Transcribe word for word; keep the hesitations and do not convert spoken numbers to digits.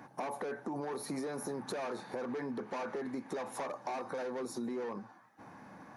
After two more seasons in charge, Herbin departed the club for arch-rivals Lyon.